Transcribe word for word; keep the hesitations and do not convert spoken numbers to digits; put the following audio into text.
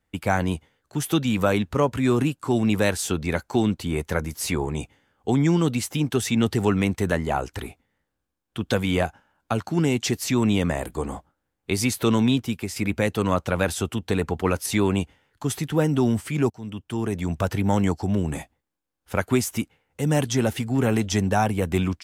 cani custodiva il proprio ricco universo di racconti e tradizioni, ognuno distintosi notevolmente dagli altri. Tuttavia, alcune eccezioni emergono. Esistono miti che si ripetono attraverso tutte le popolazioni, costituendo un filo conduttore di un patrimonio comune. Fra questi emerge la figura leggendaria dell'uccello